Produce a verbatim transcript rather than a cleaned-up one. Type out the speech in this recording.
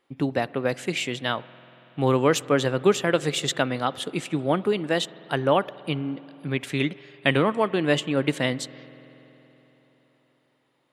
two back-to-back fixtures. Now, moreover, Spurs have a good set of fixtures coming up. So if you want to invest a lot in midfield and do not want to invest in your defense,